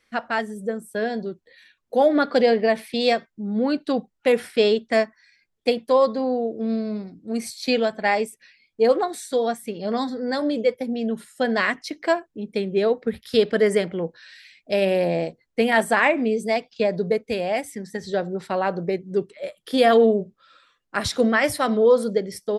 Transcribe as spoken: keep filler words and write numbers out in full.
rapazes dançando com uma coreografia muito perfeita, tem todo um, um estilo atrás. Eu não sou assim, eu não, não me determino fanática, entendeu? Porque, por exemplo, é, tem as ARMYs, né, que é do B T S, não sei se você já ouviu falar do, do que é o, acho que o mais famoso deles